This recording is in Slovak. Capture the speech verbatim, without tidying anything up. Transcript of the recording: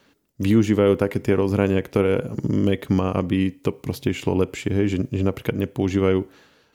využívajú také tie rozhrania, ktoré Mac má, aby to proste išlo lepšie, hej? Že, že napríklad nepoužívajú